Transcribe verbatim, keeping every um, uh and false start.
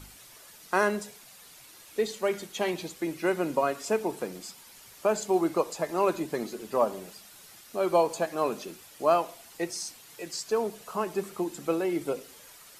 And this rate of change has been driven by several things. First of all, we've got technology things that are driving us. Mobile technology. Well, it's, it's still quite difficult to believe that